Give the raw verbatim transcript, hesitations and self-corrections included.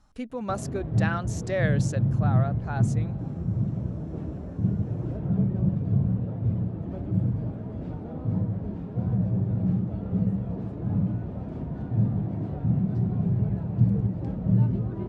People must go downstairs, said Clara, passing.